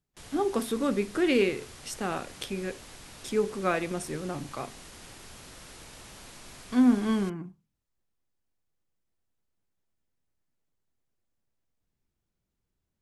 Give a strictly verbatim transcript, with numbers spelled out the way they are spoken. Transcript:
なんかすごいびっくりした記が、記憶がありますよ、なんか。うんうん。